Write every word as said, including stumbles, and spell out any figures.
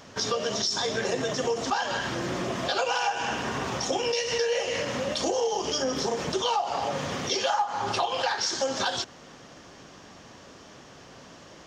뭐든지 사인을 했는지 모르지만 여러분, 국민들이 두 눈을 부릅뜨고 이거 경각심을 가지고